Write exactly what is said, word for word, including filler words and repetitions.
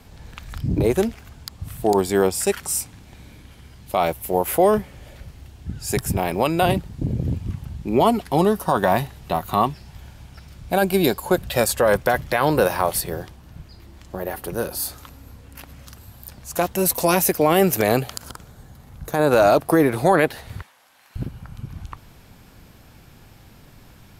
Nathan, four zero six, five four four, six nine one nine, one owner car guy dot com, and I'll give you a quick test drive back down to the house here right after this. It's got those classic lines, man. Kind of the upgraded Hornet.